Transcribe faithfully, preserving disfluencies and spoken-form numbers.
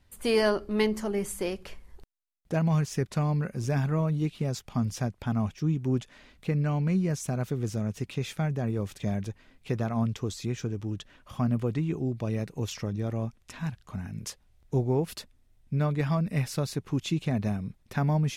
still mentally sick. در ماه سپتامبر زهرا یکی از پانصد پناهجویی بود که نامه‌ای از طرف وزارت کشور دریافت کرد که در آن توصیه شده بود خانواده او باید استرالیا را ترک کنند. او گفت: ناگهان احساس پوچی کردم. تمام